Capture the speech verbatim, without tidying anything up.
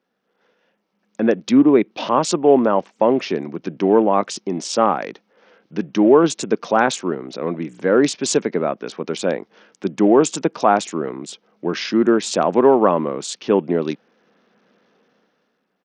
and that due to a possible malfunction with the door locks inside, the doors to the classrooms, I want to be very specific about this, what they're saying, the doors to the classrooms where shooter Salvador Ramos killed nearly